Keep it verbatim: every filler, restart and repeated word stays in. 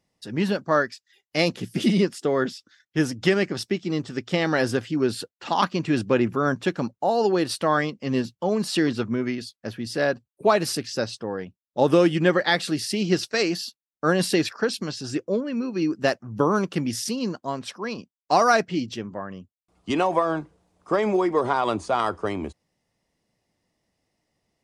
amusement parks, and convenience stores. His gimmick of speaking into the camera as if he was talking to his buddy Vern took him all the way to starring in his own series of movies. As we said, quite a success story. Although you never actually see his face, Ernest Saves Christmas is the only movie that Vern can be seen on screen. R I P Jim Varney. You know, Vern, Cream Weaver Highland Sour Cream is